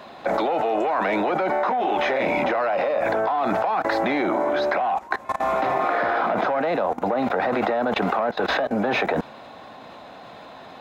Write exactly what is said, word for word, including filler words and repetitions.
Global warming with a cool change are ahead on Fox News Talk. A tornado blamed for heavy damage in parts of Fenton, Michigan.